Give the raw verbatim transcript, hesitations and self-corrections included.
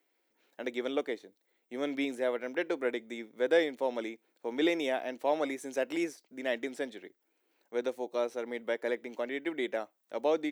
and a given location. Human beings have attempted to predict the weather informally for millennia and formally since at least the nineteenth century. Weather forecasts are made by collecting quantitative data about the